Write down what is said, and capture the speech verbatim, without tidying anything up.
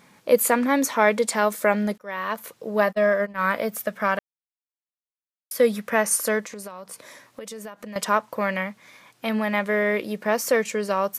It's sometimes hard to tell from the graph whether or not it's the product. So you press search results, which is up in the top corner, and whenever you press search results,